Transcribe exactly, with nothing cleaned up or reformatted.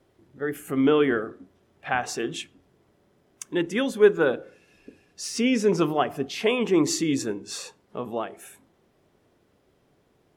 very familiar passage. And it deals with the seasons of life, the changing seasons of life.